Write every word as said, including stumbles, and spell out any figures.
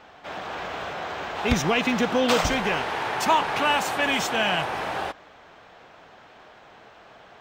He's waiting to pull the trigger. Top class finish there.